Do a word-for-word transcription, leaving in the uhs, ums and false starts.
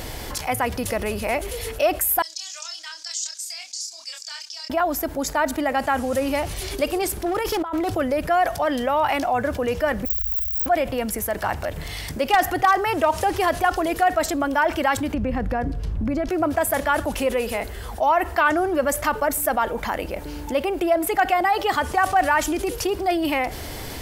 SIT कर रही है। एक संजय रॉय नाम का शख्स है जिसको गिरफ्तार किया गया, उससे पूछताछ भी लगातार हो रही है। लेकिन इस पूरे के मामले को लेकर और लॉ एंड ऑर्डर को लेकर टीएमसी सरकार पर देखिए, अस्पताल में डॉक्टर की हत्या को लेकर पश्चिम बंगाल की राजनीति बेहद गर्म। बीजेपी ममता सरकार को घेर रही है और कानून व्यवस्था पर सवाल उठा रही है। लेकिन टीएमसी का कहना है कि हत्या पर राजनीति ठीक नहीं है।